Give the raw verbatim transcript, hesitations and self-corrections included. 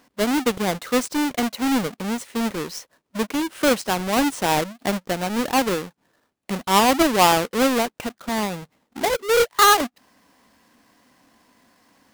Then he began twisting and turning it in his fingers, looking first on one side and then on the other, and all the while Ill Luck kept crying, "Let me out!"